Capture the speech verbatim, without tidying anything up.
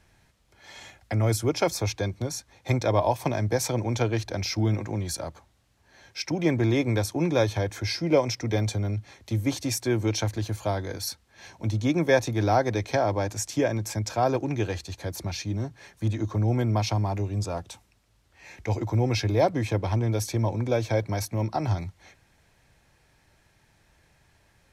Ein neues Wirtschaftsverständnis hängt aber auch von einem besseren Unterricht an Schulen und Unis ab. Studien belegen, dass Ungleichheit für Schüler und Studentinnen die wichtigste wirtschaftliche Frage ist. Und die gegenwärtige Lage der Care-Arbeit ist hier eine zentrale Ungerechtigkeitsmaschine, wie die Ökonomin Mascha Madurin sagt. Doch ökonomische Lehrbücher behandeln das Thema Ungleichheit meist nur im Anhang.